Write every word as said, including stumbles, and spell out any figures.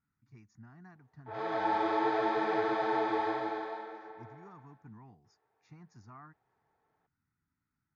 indicates nine out of ten. If you have open roles, chances are